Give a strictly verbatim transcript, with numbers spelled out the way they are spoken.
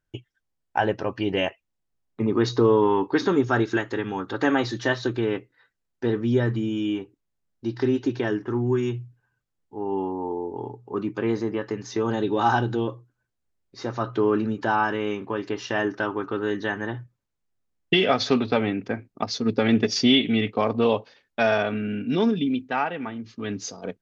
alle proprie idee. Quindi questo, questo mi fa riflettere molto. A te è mai successo che per via di, di critiche altrui o, o di prese di attenzione a riguardo sia fatto limitare in qualche scelta o qualcosa del genere? Sì, assolutamente, assolutamente sì, mi ricordo ehm, non limitare ma influenzare.